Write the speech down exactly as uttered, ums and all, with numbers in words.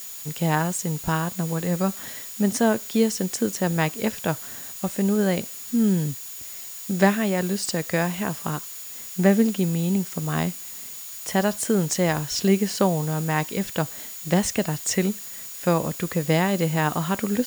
en kæreste, en partner, whatever. Men så giver os en tid til at mærke efter og finde ud af, hmm, hvad har jeg lyst til at gøre herfra? Hvad vil give mening for mig? Tag dig tiden til at slikke sorgen og mærke efter, hvad skal der til, for at du kan være i det her, og har du lyst